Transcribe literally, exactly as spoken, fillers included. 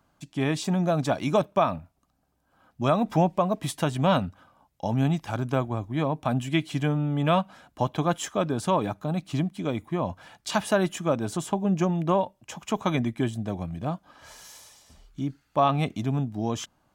쉽게 신흥강자 이것빵. 모양은 붕어빵과 비슷하지만 엄연히 다르다고 하고요. 반죽에 기름이나 버터가 추가돼서 약간의 기름기가 있고요. 찹쌀이 추가돼서 속은 좀 더 촉촉하게 느껴진다고 합니다. 이 빵의 이름은 무엇이?